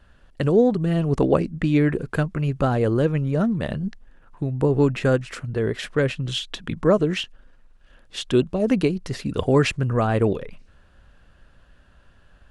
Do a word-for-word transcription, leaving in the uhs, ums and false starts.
An old man with a white beard, accompanied by eleven young men, whom Bobo judged from their expressions to be brothers, stood by the gate to see the horsemen ride away.